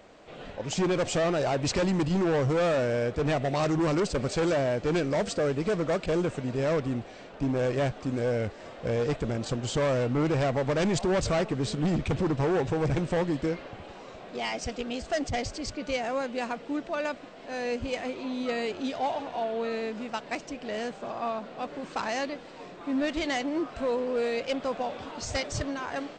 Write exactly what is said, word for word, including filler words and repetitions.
Og du siger netop, Søren og jeg, vi skal lige med dine ord høre øh, den her, hvor meget du nu har lyst til at fortælle af denne love story. Det kan jeg vel godt kalde det, fordi det er jo din, din, øh, ja, din øh, øh, ægtemand, som du så øh, mødte her. Hvordan i store træk, hvis du lige kan putte et par ord på, hvordan foregik det? Ja, altså det mest fantastiske, det er jo, at vi har haft guldbryllup øh, her i, øh, i år, og øh, vi var rigtig glade for at, at kunne fejre det. Vi mødte hinanden på øh, Emdrup Statsseminarium,